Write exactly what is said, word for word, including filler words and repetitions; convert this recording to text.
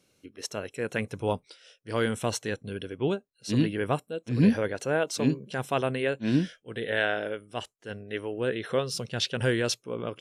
blir starkare. Jag tänkte på, vi har ju en fastighet nu där vi bor som mm. ligger vid vattnet mm. och det är höga träd som mm. kan falla ner mm. och det är vattennivåer i sjön som kanske kan höjas på, och